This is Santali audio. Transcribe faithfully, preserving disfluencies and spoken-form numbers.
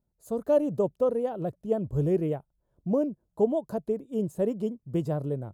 ᱥᱚᱨᱠᱟᱨᱤ ᱫᱚᱯᱛᱚᱨ ᱨᱮᱭᱟᱜ ᱞᱟᱹᱠᱛᱤᱭᱟᱱ ᱵᱷᱟᱹᱞᱟᱹᱭ ᱨᱮᱭᱟᱜ ᱢᱟᱹᱱ ᱠᱚᱢᱚᱜ ᱠᱷᱟᱹᱛᱤᱨ ᱤᱧ ᱥᱟᱹᱨᱤᱜᱮᱧ ᱵᱮᱡᱟᱨ ᱞᱮᱱᱟ ᱾